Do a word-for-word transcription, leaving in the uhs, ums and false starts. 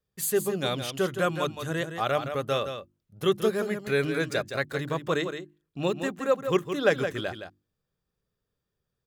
Greece ଏବଂ Amsterdam ମଧ୍ୟରେ ଆରାମପ୍ରଦ, ଦ୍ରୁତଗାମୀ ଟ୍ରେନ୍‌ରେ ଯାତ୍ରା କରିବା ପରେ ମୋତେ ପୂରା ଫୁର୍ତ୍ତି ଲାଗୁଥିଲା।